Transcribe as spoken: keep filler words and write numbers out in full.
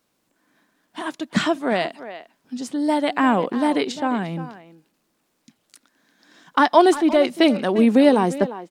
You don't have to cover it. And just let it out. Let it shine. I honestly don't think that we realise the